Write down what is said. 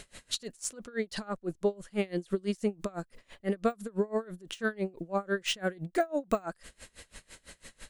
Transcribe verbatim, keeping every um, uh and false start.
smashed its slippery top with both hands, releasing Buck, and above the roar of the churning water shouted, "Go, Buck!"